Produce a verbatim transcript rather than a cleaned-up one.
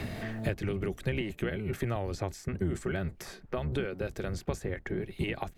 Etterlot Bruckner likevel finalesatsen ufullendt, da han døde etter en spasertur i atten